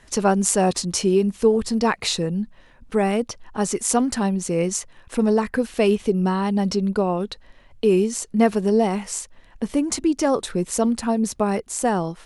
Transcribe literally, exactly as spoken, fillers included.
of uncertainty in thought and action, bred, as it sometimes is, from a lack of faith in man and in God, is, nevertheless, a thing to be dealt with sometimes by itself,